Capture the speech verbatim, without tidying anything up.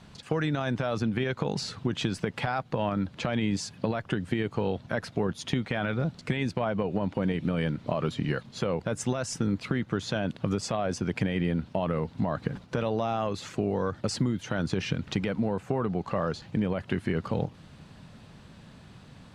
forty-nine thousand vehicles, which is the cap on Chinese electric vehicle exports to Canada. Canadians buy about one point eight million autos a year. So that's less than three percent of the size of the Canadian auto market. That allows for a smooth transition to get more affordable cars in the electric vehicle.